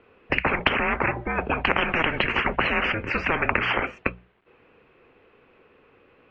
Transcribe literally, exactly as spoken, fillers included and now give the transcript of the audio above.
Die Kontrollgruppen, unter anderem die Flughäfen, zusammengefasst.